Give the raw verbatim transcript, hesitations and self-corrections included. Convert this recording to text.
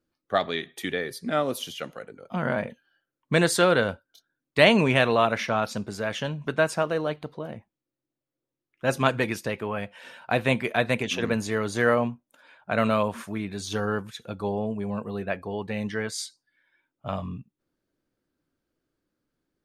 Probably two days. No, let's just jump right into it. All right. Minnesota. Dang, we had a lot of shots in possession, but that's how they like to play. That's my biggest takeaway. I think I think it should have been zero zero. I don't know if we deserved a goal. We weren't really that goal dangerous. Um,